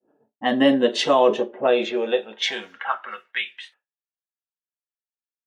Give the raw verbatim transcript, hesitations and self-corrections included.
and then the charger plays you a little tune, couple of beeps.